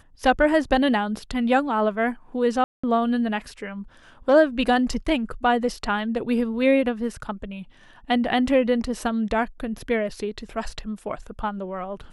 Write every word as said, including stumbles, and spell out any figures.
Supper has been announced, and young Oliver, who is all alone in the next room, will have begun to think by this time that we have wearied of his company, and entered into some dark conspiracy to thrust him forth upon the world.